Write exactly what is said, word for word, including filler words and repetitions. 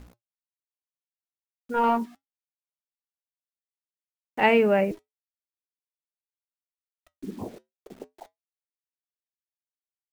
اه. ايوه ايوه.